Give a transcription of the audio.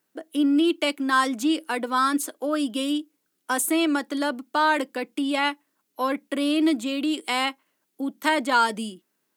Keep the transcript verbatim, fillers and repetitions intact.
इन्नी technology advance होई गेई असें मतलब प्हाड़ कट्टियै और ट्रेन जेह्ड़ी ऐ उत्थै जा दी